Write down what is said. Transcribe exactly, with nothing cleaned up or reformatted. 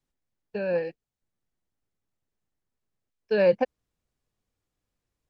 对对，他